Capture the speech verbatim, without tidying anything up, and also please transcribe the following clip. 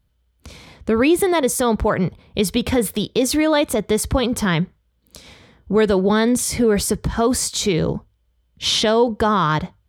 The reason that is so important is because the Israelites at this point in time were the ones who are supposed to show God